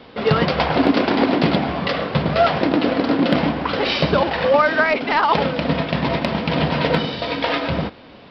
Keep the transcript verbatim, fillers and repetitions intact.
Do it. I'm so bored right now.